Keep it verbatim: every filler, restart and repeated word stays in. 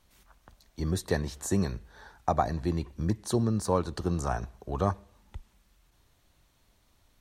Ihr müsst ja nicht singen, aber ein wenig Mitsummen sollte drin sein, oder?